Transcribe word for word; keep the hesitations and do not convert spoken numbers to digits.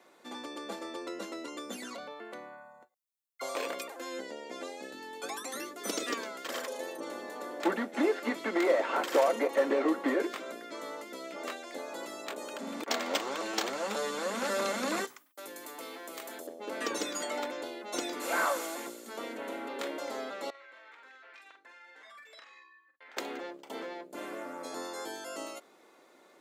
Would you please give to me a hot dog and a root beer?